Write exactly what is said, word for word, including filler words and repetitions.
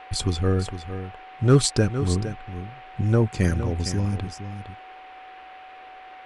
This was heard. This was heard. No step no moved. Step moved. No candle no was lighted.